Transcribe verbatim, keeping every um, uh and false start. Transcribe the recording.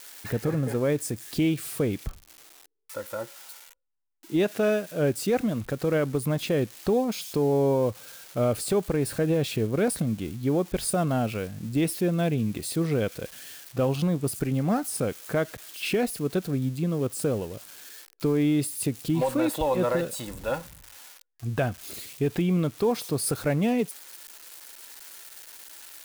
который называется кейфейп. Так-так. Это э, термин, который обозначает то, что э, все происходящее в рестлинге, его персонажи, действия на ринге, сюжеты должны восприниматься как часть вот этого единого целого. То есть кейфейп... Модное слово это... нарратив, да? Да. Это именно то, что сохраняет